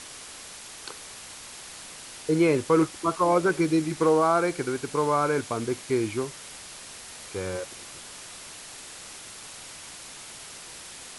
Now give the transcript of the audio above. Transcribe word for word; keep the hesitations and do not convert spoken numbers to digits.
E niente, poi l'ultima cosa che devi provare, che dovete provare, è il pan de queijo, che